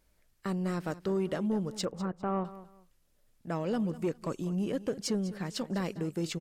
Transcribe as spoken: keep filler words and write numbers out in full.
Anna và tôi đã mua một chậu hoa to. Đó là một việc có ý nghĩa tượng trưng khá trọng đại đối với chúng